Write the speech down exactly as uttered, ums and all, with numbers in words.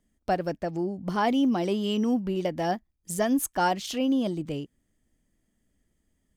ಪರ್ವತವು ಭಾರೀ ಮಳೆಯೇನೂ ಬೀಳದ ಜ಼ನ್‍ಸ್ಕಾರ್ ಶ್ರೇಣಿಯಲ್ಲಿದೆ.